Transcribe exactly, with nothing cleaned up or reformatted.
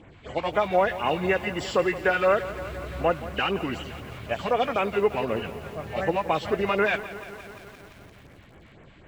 এশ টকা মই আউনীআটী বিশ্ববিদ্যালয়ত মই দান কৰিছোঁ। এশ টকাটো দান কৰিব পাৰোঁ নহয় জানো? অসমৰ পাঁচ কোটি মানুহে